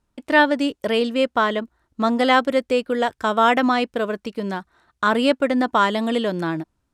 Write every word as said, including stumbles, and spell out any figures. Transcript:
Netravati railway പാലം മംഗലാപുരത്തേക്കുള്ള കവാടമായി പ്രവർത്തിക്കുന്ന അറിയപ്പെടുന്ന പാലങ്ങളിലൊന്നാണ്.